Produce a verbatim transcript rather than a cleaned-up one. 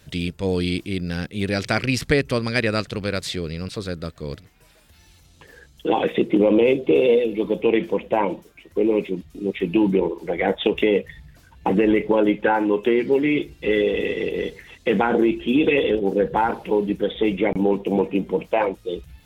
poi in, in realtà rispetto a, magari ad altre operazioni, non so se è d'accordo. No, effettivamente è un giocatore importante, cioè, quello non c'è, non c'è dubbio, un ragazzo che ha delle qualità notevoli e, e va a arricchire un reparto di per sé già molto molto importante